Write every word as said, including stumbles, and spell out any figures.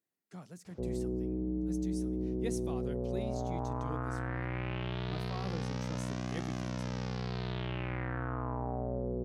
God, let's go do something. Let's do something. Yes, Father, it pleased you to do it this way. My Father has entrusted everything to me.